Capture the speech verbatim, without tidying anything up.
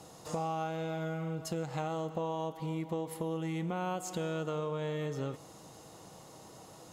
Fire to help all people fully master the ways of